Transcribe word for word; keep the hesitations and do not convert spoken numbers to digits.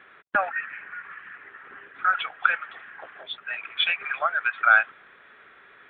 Nou, gaat ze op een gegeven moment toch oplossen, denk ik. Zeker in lange wedstrijden.